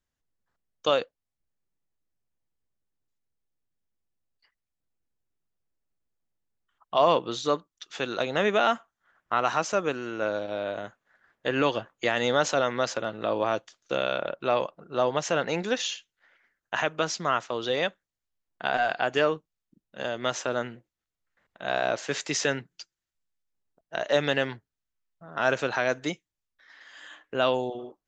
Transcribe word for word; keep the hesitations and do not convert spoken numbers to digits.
طيب. اه بالظبط، في الاجنبي بقى على حسب ال- اللغة. يعني مثلا مثلا لو هت لو لو مثلا انجلش، احب اسمع فوزية، اديل مثلا، فيفتي سنت، امينيم، عارف الحاجات دي. لو